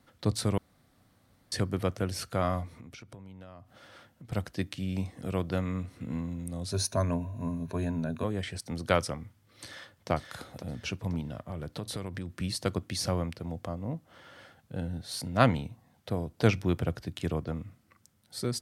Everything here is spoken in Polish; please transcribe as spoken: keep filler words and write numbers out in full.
to, co Koalicja Obywatelska przypomina praktyki rodem no, ze stanu wojennego. Ja się z tym zgadzam. Tak, e, przypomina, ale to, co robił PiS, tak odpisałem temu panu, e, z nami to też były praktyki rodem ze